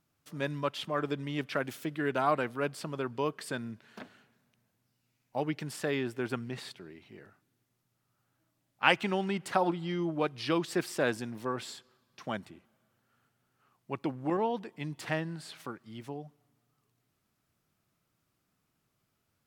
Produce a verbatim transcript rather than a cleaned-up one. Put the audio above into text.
Men much smarter than me have tried to figure it out. I've read some of their books, and all we can say is there's a mystery here. I can only tell you what Joseph says in verse twenty. What the world intends for evil,